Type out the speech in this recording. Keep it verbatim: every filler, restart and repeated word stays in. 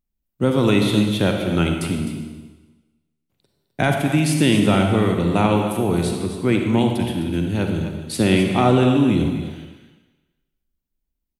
Revelation chapter nineteen. After these things I heard a loud voice of a great multitude in heaven, saying, Alleluia!